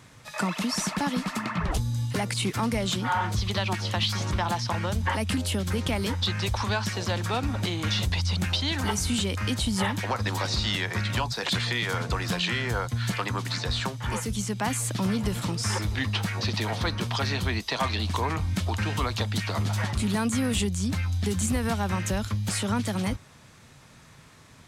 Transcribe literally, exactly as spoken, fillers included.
Campus Paris. L'actu engagée. Un petit village antifasciste vers la Sorbonne. La culture décalée. J'ai découvert ces albums et j'ai pété une pile. Les sujets étudiants. Pour moi, la démocratie étudiante, elle se fait dans les A G, dans les mobilisations. Et ce qui se passe en Île-de-France. Le but, c'était en fait de préserver les terres agricoles autour de la capitale. Du lundi au jeudi, de dix-neuf heures à vingt heures, sur Internet